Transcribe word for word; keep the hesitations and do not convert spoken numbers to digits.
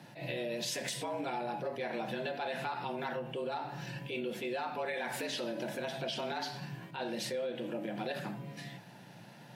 eh, se exponga la propia relación de pareja a una ruptura inducida por el acceso de terceras personas al deseo de tu propia pareja.